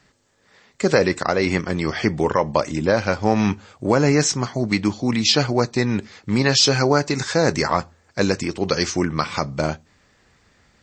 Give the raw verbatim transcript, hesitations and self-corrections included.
كذلك عليهم أن يحبوا الرب إلههم ولا يسمحوا بدخول شهوة من الشهوات الخادعة التي تضعف المحبة.